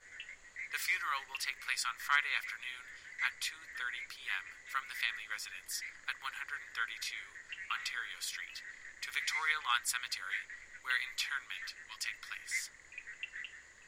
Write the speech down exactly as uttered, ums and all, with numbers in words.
The funeral will take place on Friday afternoon at two thirty p.m. from the family residence at one thirty-two Ontario Street to Victoria Lawn Cemetery, where interment will take place.